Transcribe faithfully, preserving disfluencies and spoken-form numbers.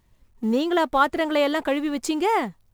நீங்களா பாத்திரங்களை எல்லாம் கழுவி வச்சீங்க?